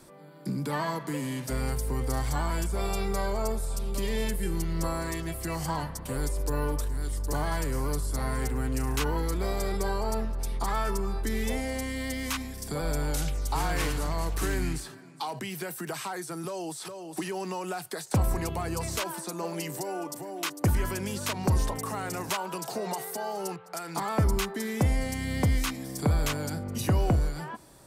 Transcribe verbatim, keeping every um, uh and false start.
And I'll be there for the highs and lows. Give you mine if your heart gets broke. By your side when you're all alone, I will be there. I am Prince. I'll be there through the highs and lows. We all know life gets tough when you're by yourself, it's a lonely road. If you ever need someone, stop crying around and call my phone, and I will be there. Yo,